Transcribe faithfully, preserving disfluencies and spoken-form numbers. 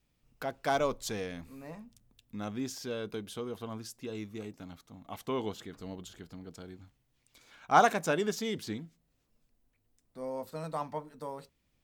Κακαρότσε. Ναι. Να δεις ε, το επεισόδιο αυτό, να δεις τι αηδία ήταν αυτό. Αυτό εγώ σκέφτομαι από το σκέφτομαι κατσαρίδα. Άρα κατσαρίδες ή ύψη. Το, αυτό είναι το, unpop, το,